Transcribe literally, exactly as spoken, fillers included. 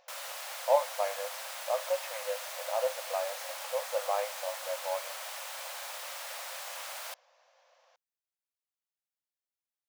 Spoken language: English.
All refiners, bunker traders and other suppliers have closed the lines of their volume.